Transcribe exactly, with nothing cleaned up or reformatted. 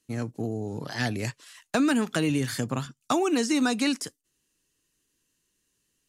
يا أبو عالية، أما أنهم قليلي الخبرة أو أنه زي ما قلت